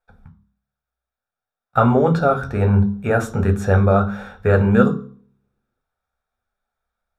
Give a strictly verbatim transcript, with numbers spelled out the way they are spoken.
Am Montag, den ersten Dezember, werden Mir